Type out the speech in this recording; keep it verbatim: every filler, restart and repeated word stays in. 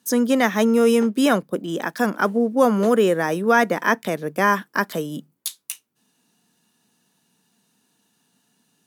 sun gina hanyoyin biyan kuɗi a kan abubuwan more rayuwa da aka riga aka yi.